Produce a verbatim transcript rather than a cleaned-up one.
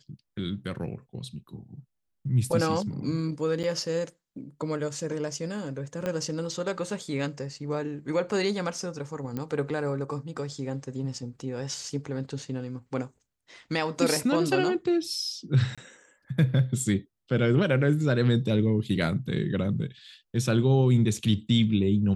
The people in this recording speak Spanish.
el terror cósmico, misticismo. Bueno, mm, podría ser como lo se relaciona, lo está relacionando solo a cosas gigantes. Igual, igual podría llamarse de otra forma, ¿no? Pero claro, lo cósmico es gigante, tiene sentido, es simplemente un sinónimo. Bueno, me Pues no autorrespondo, ¿no? necesariamente es... Sí, pero bueno, no es necesariamente algo gigante, grande. Es algo indescriptible y no